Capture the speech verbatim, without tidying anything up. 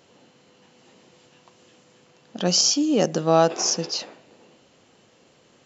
россия двадцать